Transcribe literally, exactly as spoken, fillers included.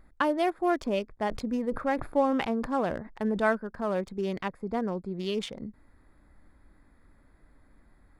I therefore take that to be the correct form and color, and the darker color to be an accidental deviation.